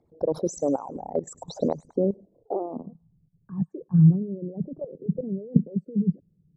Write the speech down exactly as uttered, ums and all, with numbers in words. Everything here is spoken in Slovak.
profesionálne aj skúsenosti? Uh, asi áno, neviem, ja toto úplne neviem posúdiť,